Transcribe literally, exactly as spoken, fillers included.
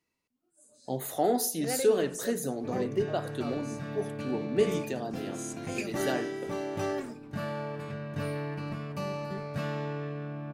En France, il serait présent dans les départements du pourtour méditerranéen et des Alpes.